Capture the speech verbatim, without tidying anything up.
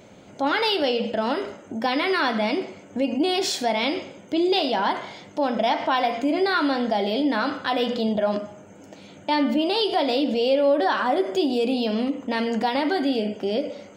பானை வயிற்றோன், கணநாதன், விக்னேஸ்வரன், பிள்ளையார் போன்ற பல திருநாமங்களில் நாம் அழைக்கின்றோம். நம் வினைகளை வேரோடு அறுத்து எரியும் நம் கணபதியிற்கு